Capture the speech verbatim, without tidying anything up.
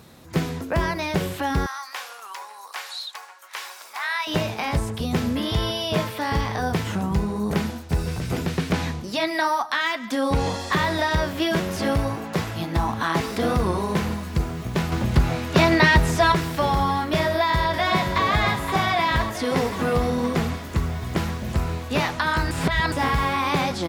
Running from the rules. Now you're asking me if I approve. You know I do. I love you too. You know I do. You're not some formula that I set out to prove. You're on my side.